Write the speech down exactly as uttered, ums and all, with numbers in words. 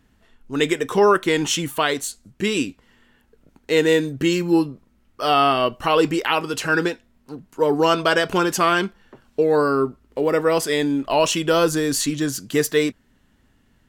When they get to Korakuen, she fights B. And then B will uh, probably be out of the tournament run by that point in time, or, or whatever else. And all she does is she just gets to